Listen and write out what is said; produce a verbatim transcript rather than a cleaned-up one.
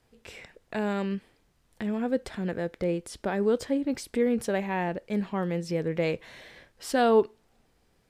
Um, I don't have a ton of updates, but I will tell you an experience that I had in Harmons the other day. So,